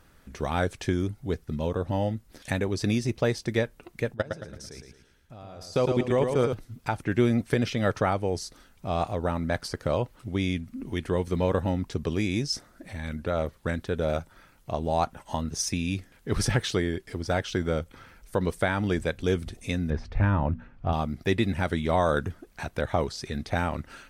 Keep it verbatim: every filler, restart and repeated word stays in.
drive to with the motorhome, and it was an easy place to get get residency. Uh, so, so we drove, drove the, after doing finishing our travels uh, around Mexico, we we drove the motorhome to Belize and uh, rented a a lot on the sea. It was actually it was actually the from a family that lived in this town. Um, they didn't have a yard at their house in town,